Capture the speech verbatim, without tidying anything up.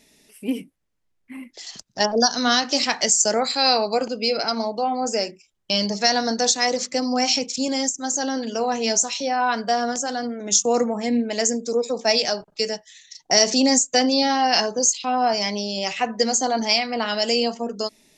فيه. آه لا، معاكي حق الصراحة، وبرضه بيبقى موضوع مزعج. يعني انت فعلا ما انتش عارف كم واحد. في ناس مثلا اللي هو هي صاحية عندها مثلا مشوار مهم لازم تروحه فايقة وكده. آه في ناس تانية هتصحى، يعني حد مثلا هيعمل عملية فرضا،